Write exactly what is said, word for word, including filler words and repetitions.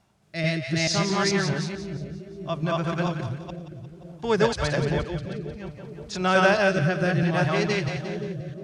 And for some reason, I've never forgotten. Boy, that was to know that, to have that in my head.